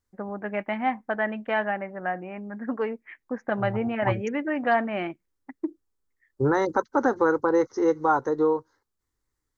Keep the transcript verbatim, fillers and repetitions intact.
तो वो तो कहते हैं पता नहीं क्या गाने चला दिए इनमें, तो कोई कुछ समझ ही नहीं आ रहा, हाँ, ये भी कोई गाने हैं? नहीं, पता पता है, पर, पर एक एक बात है जो